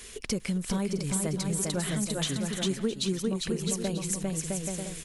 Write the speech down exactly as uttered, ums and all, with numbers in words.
Victor confided his sentiments to a handkerchief with which he was mopping his face.